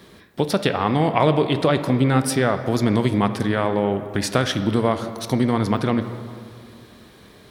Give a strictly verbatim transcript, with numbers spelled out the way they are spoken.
V podstate áno, alebo je to aj kombinácia povedzme nových materiálov pri starších budovách skombinované s materiálmi,